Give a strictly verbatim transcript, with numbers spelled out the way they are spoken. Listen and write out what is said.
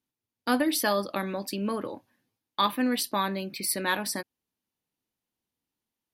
Other cells are multimodal, often responding to somatosensory